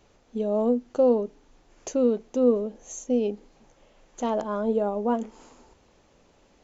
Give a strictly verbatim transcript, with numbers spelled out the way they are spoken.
有 go to do see 加了 on your one